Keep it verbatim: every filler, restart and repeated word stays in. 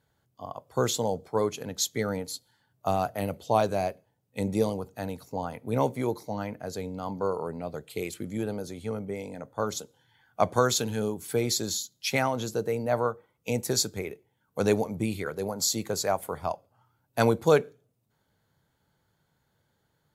uh, personal approach and experience uh, and apply that in dealing with any client. We don't view a client as a number or another case. We view them as a human being and a person, a person who faces challenges that they never anticipated, or they wouldn't be here. They wouldn't seek us out for help. And we put